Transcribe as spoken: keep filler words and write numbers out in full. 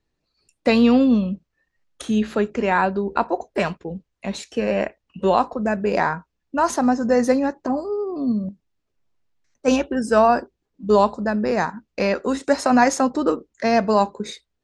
Tem um que foi criado há pouco tempo. Acho que é Bloco da B A. Nossa, mas o desenho é tão. Tem episódio Bloco da B A. É, os personagens são tudo é, blocos.